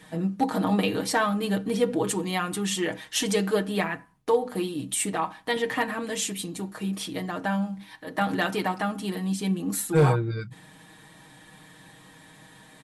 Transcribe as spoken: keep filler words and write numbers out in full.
嗯，不可能每个像那个那些博主那样，就是世界各地啊都可以去到，但是看他们的视频就可以体验到当呃当了解到当地的那些民俗啊。对对对。